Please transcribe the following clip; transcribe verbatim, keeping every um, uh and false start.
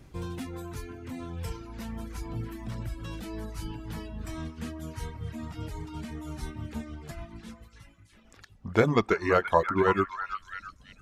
Then let the A I copywriter